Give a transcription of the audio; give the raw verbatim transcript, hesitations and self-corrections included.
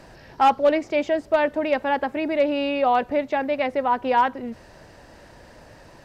polling stations पर थोड़ी अफरा तफरी भी रही और फिर चंद एक ऐसे वाकयात